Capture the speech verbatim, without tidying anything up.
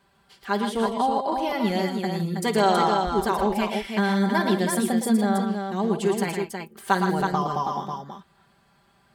他就说哦 OK 啊，你的你这个护照 OK， 嗯，那你的身份证呢？然后我就再翻我的包包嘛。